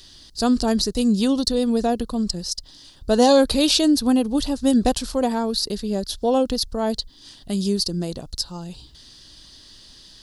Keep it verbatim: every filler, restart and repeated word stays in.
Sometimes the thing yielded to him without a contest, but there were occasions when it would have been better for the house if he had swallowed his pride and used a made-up tie.